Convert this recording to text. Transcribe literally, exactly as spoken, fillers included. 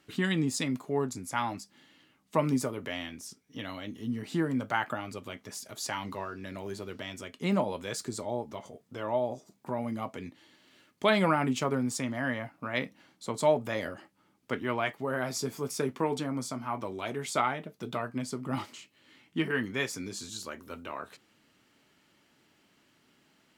hearing these same chords and sounds from these other bands, you know, and, and you're hearing the backgrounds of like this, of Soundgarden and all these other bands, like in all of this, cause all the whole, they're all growing up and playing around each other in the same area. Right. So it's all there, but you're like, whereas if let's say Pearl Jam was somehow the lighter side of the darkness of grunge, you're hearing this and this is just like the dark.